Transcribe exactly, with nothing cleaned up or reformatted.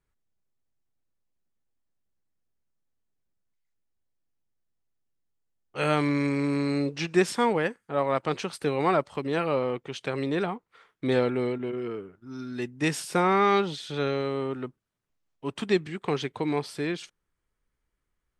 Euh, du dessin, ouais. Alors la peinture, c'était vraiment la première euh, que je terminais là. Mais euh, le, le, les dessins, je, le, au tout début, quand j'ai commencé,